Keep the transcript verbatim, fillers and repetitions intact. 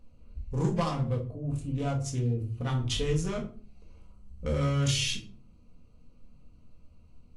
rubarbă cu filiație franceză și